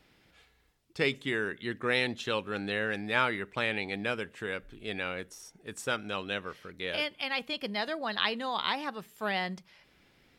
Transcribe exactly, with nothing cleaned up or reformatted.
take your, your grandchildren there, and now you're planning another trip. You know, it's it's something they'll never forget. And and I think another one, I know I have a friend